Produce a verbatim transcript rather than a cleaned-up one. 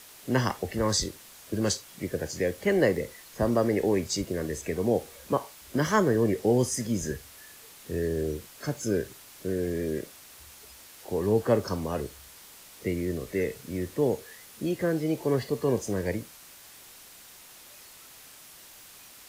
那覇、沖縄市、うるま市という形で、県内でさんばんめに多い地域なんですけども、まあ、那覇のように多すぎず、かつ、こう、ローカル感もあるっていうので言うと、いい感じにこの人とのつながり、